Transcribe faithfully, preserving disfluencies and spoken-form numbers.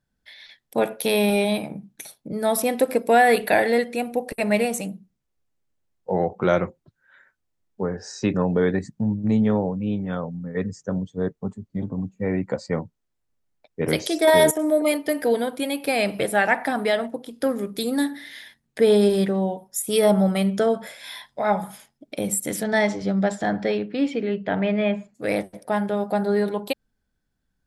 porque no siento que pueda dedicarle el tiempo que merecen. Oh, claro. Pues sí, no, un bebé, neces- un niño o niña, un bebé necesita mucho, de- mucho tiempo, mucha dedicación. Pero Sé que ya este, es un momento en que uno tiene que empezar a cambiar un poquito rutina, pero sí, de momento, wow, este es una decisión bastante difícil y también es ver cuando, cuando Dios lo quiere.